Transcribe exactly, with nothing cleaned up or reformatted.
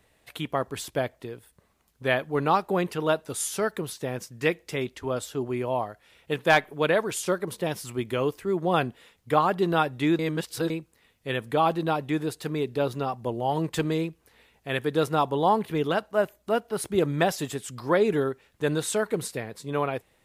to keep our perspective, that we're not going to let the circumstance dictate to us who we are. In fact, whatever circumstances we go through, one, God did not do this to me, and if God did not do this to me, it does not belong to me. And if it does not belong to me, let, let, let this be a message that's greater than the circumstance. You know, when I